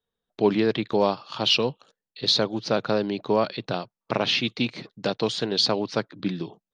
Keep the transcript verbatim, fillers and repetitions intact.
poliedrikoa jaso, ezagutza akademikoa eta praxitik datozen ezagutzak bildu.